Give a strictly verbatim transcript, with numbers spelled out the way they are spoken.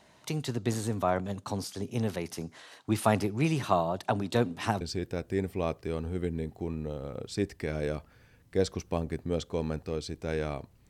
To the business environment, constantly innovating, we find it really hard and we don't have. Siitä, että inflaatio on hyvin niin kuin sitkeä ja keskuspankit myös kommentoi sitä ja